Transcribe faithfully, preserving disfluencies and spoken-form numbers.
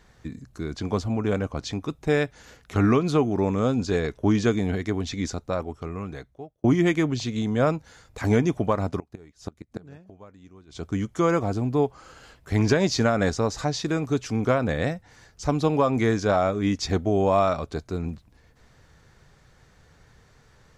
그 증권선물위원회 거친 끝에 결론적으로는 이제 고의적인 회계 분식이 있었다고 결론을 냈고 고의 회계 분식이면 당연히 고발하도록 되어 있었기 때문에 네. 고발이 이루어졌죠. 그 육 개월의 과정도 굉장히 지난해서 사실은 그 중간에 삼성 관계자의 제보와 어쨌든